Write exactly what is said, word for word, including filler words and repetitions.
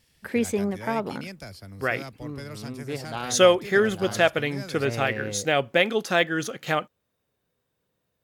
increasing the problem. Right. Mm-hmm. So here's what's happening to the tigers. Now, Bengal tigers account